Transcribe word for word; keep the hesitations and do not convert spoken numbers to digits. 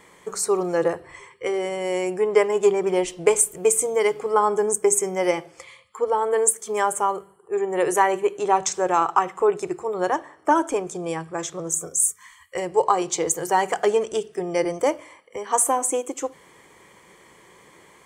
sorunları e, gündeme gelebilir. Bes, besinlere, kullandığınız besinlere, kullandığınız kimyasal ürünlere, özellikle ilaçlara, alkol gibi konulara daha temkinli yaklaşmalısınız. E, bu ay içerisinde, özellikle ayın ilk günlerinde e, hassasiyeti çok